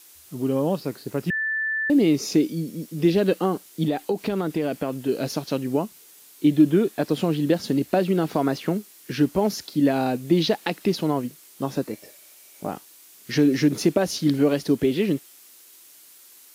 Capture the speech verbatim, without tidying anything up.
Au bout d'un moment, c'est, c'est fatigant. Mais c'est, il, il, déjà de un, il a aucun intérêt à, perdre de, à sortir du bois. Et de deux, attention Gilbert, ce n'est pas une information. Je pense qu'il a déjà acté son envie dans sa tête. Voilà. Je, je ne sais pas s'il veut rester au P S G. Je ne